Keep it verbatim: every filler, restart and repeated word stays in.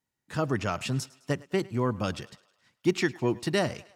coverage options that fit your budget. Get your quote today